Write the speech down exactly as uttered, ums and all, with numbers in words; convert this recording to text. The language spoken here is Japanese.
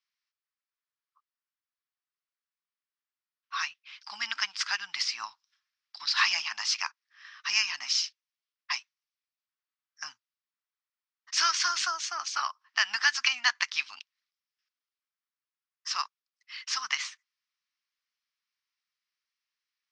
はい。米ぬかに浸かるんですよ。こう、早い話が。早い話。はい。うん。そうそうそうそうそう。だ、ぬか漬けになった気分。そう。そうです。